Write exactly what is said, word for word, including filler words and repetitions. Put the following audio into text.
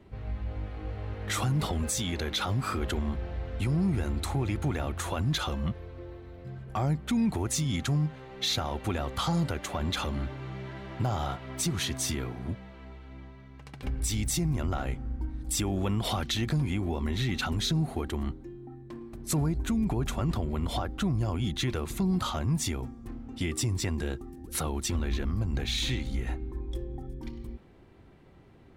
传统技艺的长河中，永远脱离不了传承，而中国技艺中少不了它的传承，那就是酒。几千年来，酒文化植根于我们日常生活中。作为中国传统文化重要一支的丰坛酒，也渐渐地走进了人们的视野。